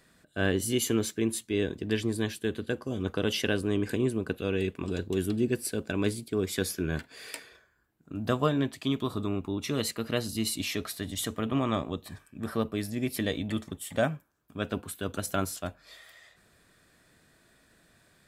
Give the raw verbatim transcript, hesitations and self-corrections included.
Здесь у нас, в принципе, я даже не знаю, что это такое, но, короче, разные механизмы, которые помогают поезду двигаться, тормозить его и все остальное. Довольно-таки неплохо, думаю, получилось. Как раз здесь еще, кстати, все продумано. Вот выхлопы из двигателя идут вот сюда, в это пустое пространство.